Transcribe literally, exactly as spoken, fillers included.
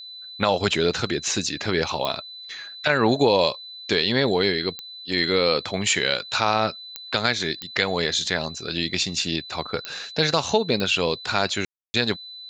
那我会觉得特别刺激，特别好玩。但如果对，因为我有一个有一个同学，他刚开始跟我也是这样子的，就一个星期逃课，但是到后边的时候，他就是时间就